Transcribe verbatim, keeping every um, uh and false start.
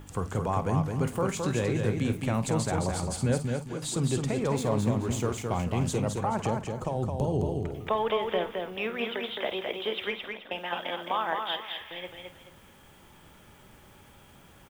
for kebabbing. But first today, the Beef Council's Allison Smith with some details on new research findings in a project called BOLD. BOLD is a new research study that just recently came out in March.